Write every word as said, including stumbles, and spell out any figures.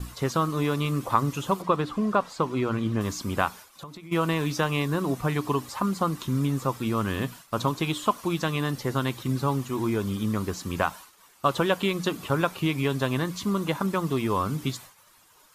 재선 의원인 광주 서구갑의 송갑석 의원을 임명했습니다. 정책위원회 의장에는 오팔육 그룹 삼선 김민석 의원을, 정책위 수석부의장에는 재선의 김성주 의원이 임명됐습니다. 전략기획, 전략기획위원장에는 친문계 한병도 의원,